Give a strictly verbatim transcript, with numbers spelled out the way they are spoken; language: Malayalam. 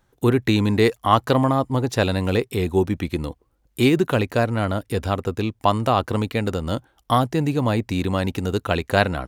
ഒരു ടീമിന്റെ ആക്രമണാത്മക ചലനങ്ങളെ ഏകോപിപ്പിക്കുന്നു, ഏത് കളിക്കാരനാണ് യഥാർത്ഥത്തിൽ പന്ത് ആക്രമിക്കേണ്ടതെന്ന് ആത്യന്തികമായി തീരുമാനിക്കുന്നത് കളിക്കാരനാണ്.